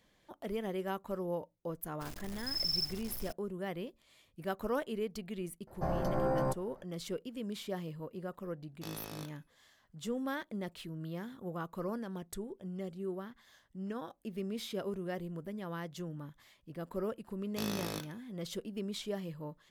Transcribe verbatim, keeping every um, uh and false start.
Rĩera rĩgakorwo o ta wakana, degrees cia ũrugarĩ igakorwo irĩ degrees ikũmi na ithatũ, nacio ithimi cia heho igakorwo degrees inya. Juma na kiumia gũgakorwo na matu na riũa, no ithimi cia ũrugarĩ mũthenya wa Juma igakorwo ikũmi na inyanya, nacio ithimi cia heho